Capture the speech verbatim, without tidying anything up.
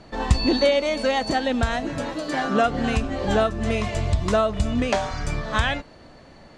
You ladies, where I tell the man, love me, love me, love me. And